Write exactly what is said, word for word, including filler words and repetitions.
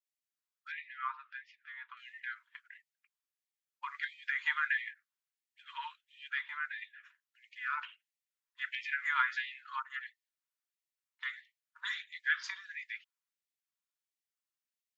जिंदगी तो all time favourite. और क्या वो देखी मैंने, तो वो देखी मैंने उनकी यार, ये बजरंगी भाईजान और ये नहीं, ये वेब सीरीज नहीं देखी।